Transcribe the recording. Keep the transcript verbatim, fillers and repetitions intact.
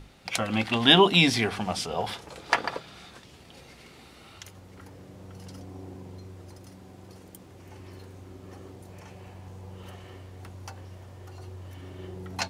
Try to make it a little easier for myself.